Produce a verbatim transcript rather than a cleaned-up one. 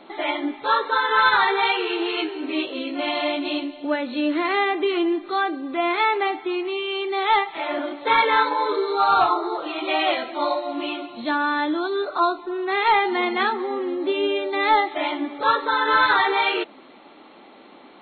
فانتصر عليهم بإيمان وجهاد قد دام سنينا أرسله الله إلى قوم جعلوا الأصنام لهم دينا فانتصر عليهم